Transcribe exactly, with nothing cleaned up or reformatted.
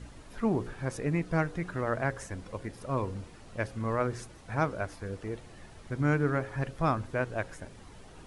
Truth has any particular accent of its own, as moralists have asserted, the murderer had found that accent.